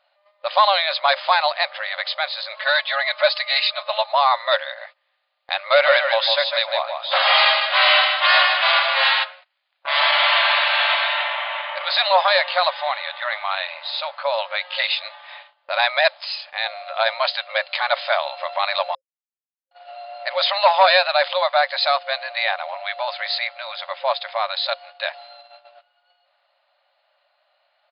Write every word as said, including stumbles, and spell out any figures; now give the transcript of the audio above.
The following is my final entry of expenses incurred during investigation of the Lamar murder. And murder it most certainly was. It was in La Jolla, California, during my so-called vacation, that I met, and I must admit, kind of fell for Bonnie Lamar. It was from La Jolla that I flew her back to South Bend, Indiana, when we both received news of her foster father's sudden death.